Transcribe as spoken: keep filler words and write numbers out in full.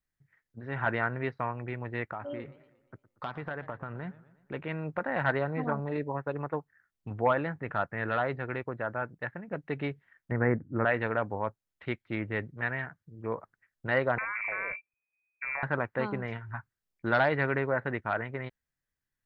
जैसे हरियाणवी सॉन्ग भी मुझे काफ़ी काफ़ी सारे पसंद हैं। लेकिन पता है हरियाणवी हाँ। सॉन्ग में भी बहुत सारी मतलब वॉयलेंस दिखाते हैं, लड़ाई झगड़े को ज़्यादा ऐसा नहीं करते कि नहीं भाई लड़ाई झगड़ा बहुत ठीक चीज़ है। मैंने जो नए गाने ऐसा लगता है कि हाँ। नहीं हाँ, लड़ाई झगड़े को ऐसा दिखा रहे हैं कि नहीं